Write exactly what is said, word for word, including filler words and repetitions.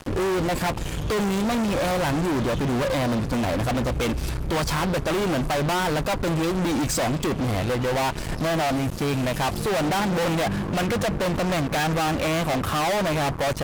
อื่นนะครับตัวนี้ไม่มีแอร์หลังอยู่เดี๋ยวไปดูว่าแอร์มันอยู่ตรงไหนนะครับมันจะเป็นตัวชาร์จแบตเตอรี่เหมือนไฟบ้านแล้วก็เป็น ยู เอส บี อีกสองจุดแหมเรียกได้ว่าแน่นอนจริงๆนะครับส่วนด้านบนเนี่ยมันก็จะเป็นตำแหน่งการวางแอร์ของเขานะครับเพราะฉ